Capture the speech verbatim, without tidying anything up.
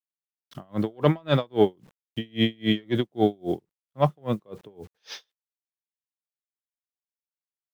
아 근데 오랜만에 나도 이 얘기 듣고 생각해 보니까 또